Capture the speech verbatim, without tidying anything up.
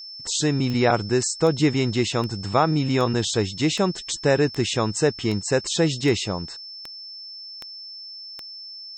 trzy miliardy sto dziewięćdziesiąt dwa miliony sześćdziesiąt cztery tysiące pięćset sześćdziesiąt.